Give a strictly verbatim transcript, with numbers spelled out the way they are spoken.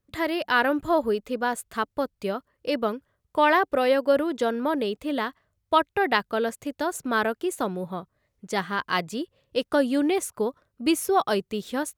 ଠାରେ ଆରମ୍ଭ ହୋଇଥିବା ସ୍ଥାପତ୍ୟ ଏବଂ କଳା ପ୍ରୟୋଗରୁ ଜନ୍ମ ନେଇଥିଲା ପଟ୍ଟଡାକଲସ୍ଥିତ ସ୍ମାରକୀ ସମୂହ, ଯାହା ଆଜି ଏକ ୟୁନେସ୍କୋ ବିଶ୍ୱ ଐତିହ୍ୟ